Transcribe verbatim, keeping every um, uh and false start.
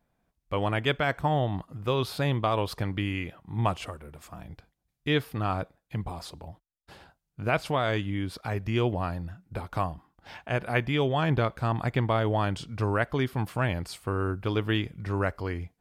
But when I get back home, those same bottles can be much harder to find, if not impossible. That's why I use ideal wine dot com. At ideal wine dot com, I can buy wines directly from France for delivery directly